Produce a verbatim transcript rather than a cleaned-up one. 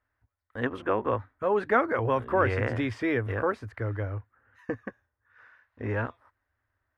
It was go-go. Oh, it was go-go. Well, of course, yeah. It's D C. Of yeah. course it's go-go. Yeah.